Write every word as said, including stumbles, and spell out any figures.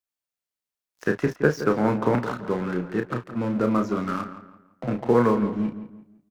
Cette espèce se rencontre dans le département d'Amazonas en Colombie